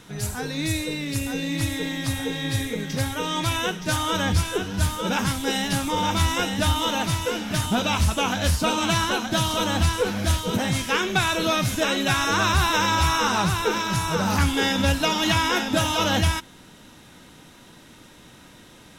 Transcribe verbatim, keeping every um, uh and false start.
علی کرامت داره به همه امامت داره به به اصالت داره پیغمبر گفته به همه ولایت داره